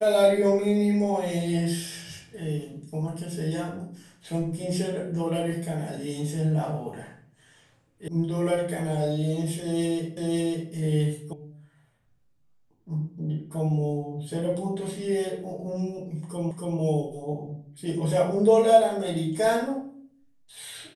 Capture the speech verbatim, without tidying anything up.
Salario mínimo es, eh, ¿cómo es que se llama? Son quince dólares canadienses la hora. Un dólar canadiense eh, es como cero punto siete, un, como, como, sí, o sea, un dólar americano